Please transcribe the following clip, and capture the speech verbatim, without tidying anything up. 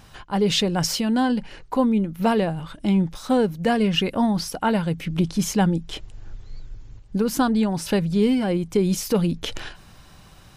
à l'échelle nationale comme une valeur et une preuve d'allégeance à la République islamique. Le samedi onze février a été historique.